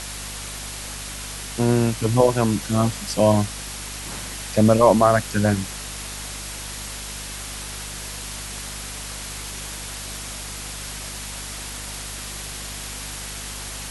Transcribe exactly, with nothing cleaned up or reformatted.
إمم، طب هو كان كان آه. كان مروّق معانا الكلام.